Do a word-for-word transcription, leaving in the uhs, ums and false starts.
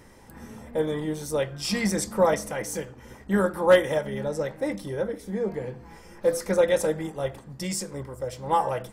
And then he was just like, Jesus Christ, Tyson, you're a great heavy. And I was like, thank you, that makes me feel good. It's because I guess I beat, like, decently professional. Not, like,